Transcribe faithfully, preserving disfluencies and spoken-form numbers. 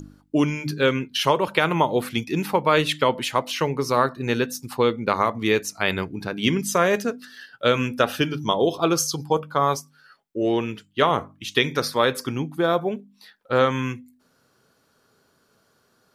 Und ähm, schau doch gerne mal auf LinkedIn vorbei. Ich glaube, ich habe es schon gesagt in den letzten Folgen, da haben wir jetzt eine Unternehmensseite. Ähm, da findet man auch alles zum Podcast. Und ja, ich denke, das war jetzt genug Werbung. Ähm,